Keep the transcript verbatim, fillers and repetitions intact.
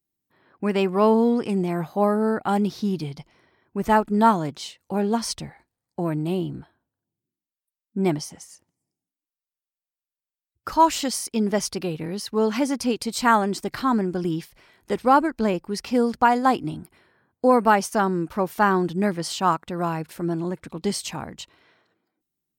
where they roll in their horror unheeded, without knowledge or luster or name. Nemesis. Cautious investigators will hesitate to challenge the common belief that Robert Blake was killed by lightning or by some profound nervous shock derived from an electrical discharge.